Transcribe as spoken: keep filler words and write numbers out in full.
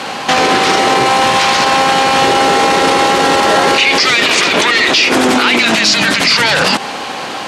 Keep driving for the bridge. I got this under control.